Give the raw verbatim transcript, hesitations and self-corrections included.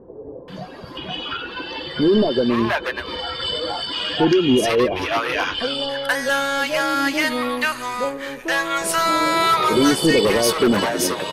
ni ina ganin ko dai mu aure Allah ya yando dan so mu daga baya